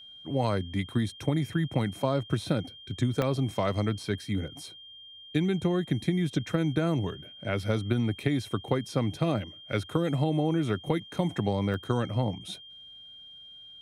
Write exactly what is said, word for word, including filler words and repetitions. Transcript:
Wide decreased twenty-three point five percent to two thousand five hundred six units. Inventory continues to trend downward, as has been the case for quite some time, as current homeowners are quite comfortable in their current homes.